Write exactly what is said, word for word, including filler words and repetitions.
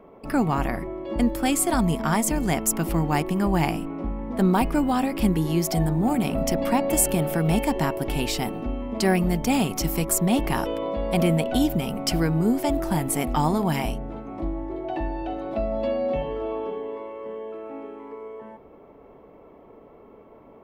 Microwater and place it on the eyes or lips before wiping away. The microwater can be used in the morning to prep the skin for makeup application, during the day to fix makeup, and in the evening to remove and cleanse it all away.